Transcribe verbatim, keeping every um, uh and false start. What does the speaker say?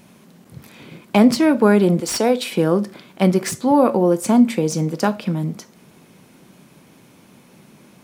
Enter a word in the search field and explore all its entries in the document.